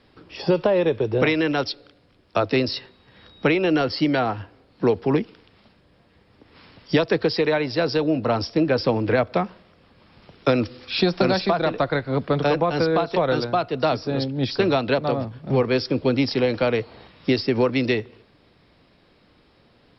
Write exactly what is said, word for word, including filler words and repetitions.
Și să taie repede. Prin înălț... Atenție! Prin înălțimea plopului, iată că se realizează umbra în stânga sau în dreapta. În, și în stânga și în dreapta, cred că, pentru că bate în spate, soarele. În spate, da, în stânga, în dreapta, da, da. Vorbesc în condițiile în care este vorbind de